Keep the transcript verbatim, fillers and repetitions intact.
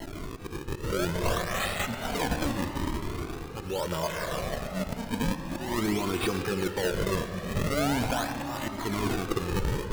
Whatnot. Really want to jump in with both.